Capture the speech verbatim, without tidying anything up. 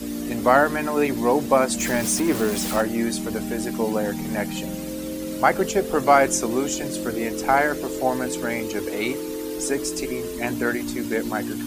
Environmentally robust transceivers are used for the physical layer connection. Microchip provides solutions for the entire performance range of eight, sixteen, and thirty-two bit microcontrollers.